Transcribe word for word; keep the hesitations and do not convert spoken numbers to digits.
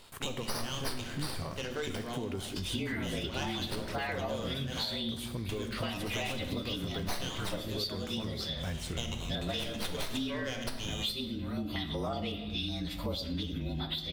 Maybe the sound of music that are very drones here on the island of Claro and the quite attractive looking facilities. There's a, a layout to a theater, a receiving room, kind of a lobby, and of course a meeting room upstairs.